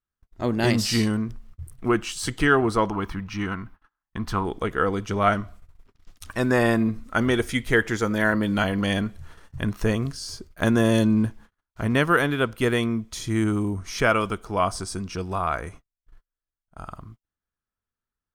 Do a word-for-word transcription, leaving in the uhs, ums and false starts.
Oh, nice. In June, which Sekiro was all the way through June until like early July. And then I made a few characters on there. I made an Iron Man and things. And then I never ended up getting to Shadow of the Colossus in July. Um,